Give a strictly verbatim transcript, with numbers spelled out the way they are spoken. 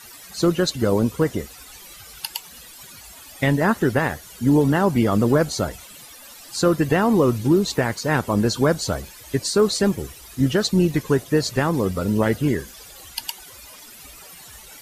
So just go and click it. And after that, you will now be on the website. So to download BlueStacks app on this website, it's so simple. You just need to click this download button right here.